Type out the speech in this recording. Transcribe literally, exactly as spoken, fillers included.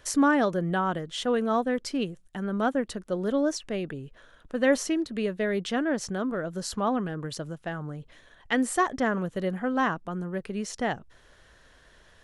smiled and nodded, showing all their teeth, and the mother took the littlest baby, for there seemed to be a very generous number of the smaller members of the family, and sat down with it in her lap on the rickety step.